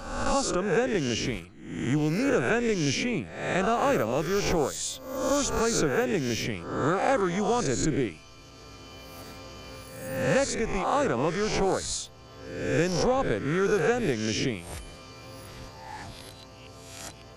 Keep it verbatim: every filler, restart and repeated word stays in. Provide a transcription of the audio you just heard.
Custom vending machine. You will need a vending machine and an item of your choice. First, place a vending machine wherever you want it to be. Next, get the item of your choice. Then drop it near the vending machine.